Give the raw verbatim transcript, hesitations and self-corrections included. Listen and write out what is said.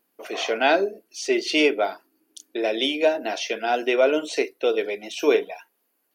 Profesional se lleva la Liga Nacional de Baloncesto de Venezuela.